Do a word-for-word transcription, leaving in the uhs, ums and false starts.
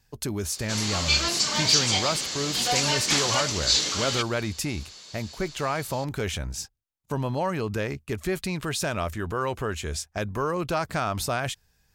to withstand the elements, featuring rust-proof stainless steel hardware, weather-ready teak, and quick-dry foam cushions. For Memorial Day, get fifteen percent off your Burrow purchase at burrow dot com slash